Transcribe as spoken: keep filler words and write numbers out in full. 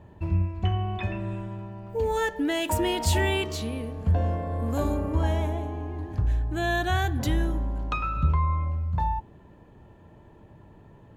What makes me treat you the way that I do?